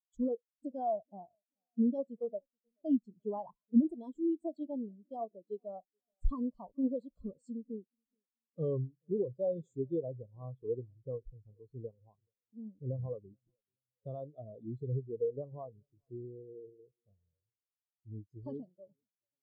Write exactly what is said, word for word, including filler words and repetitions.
除了这个呃民调机构的背景之外啦，我们怎么样去预测这个民调的这个参考度或是可信度？嗯，如果在学界来讲的话，所谓的民调通常都是量化的，嗯，量化的为主。当然，呃，有一些人会觉得量化你只是呃，你只是